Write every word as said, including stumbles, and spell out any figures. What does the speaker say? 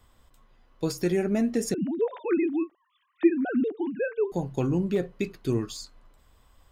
Posteriormente se mudó a Hollywood, firmando contrato con Columbia Pictures.